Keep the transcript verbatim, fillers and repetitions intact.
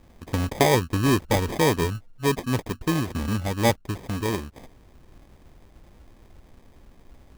became tired of the use by the children, which Mister Policeman had left to some days.